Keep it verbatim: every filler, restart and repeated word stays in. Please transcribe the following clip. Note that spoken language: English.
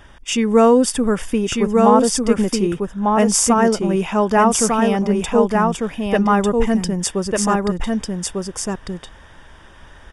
She rose to her feet she with modest dignity with modest and silently held out her hand and held out her hand that my repentance was accepted. That my repentance was accepted.